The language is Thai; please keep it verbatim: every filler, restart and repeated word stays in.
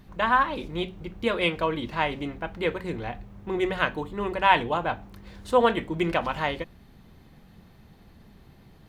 ได้นิดนิดเดียวเองเกาหลีไทยบินแป๊บเดียวก็ถึงแล้วมึงบินไปหากูที่นู่นก็ได้หรือว่าแบบช่วงวันหยุดกูบินกลับมาไทยก็